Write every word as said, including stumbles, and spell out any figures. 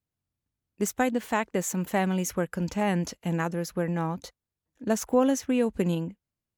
Despite the fact that some families were content and others were not, La Scuola's reopening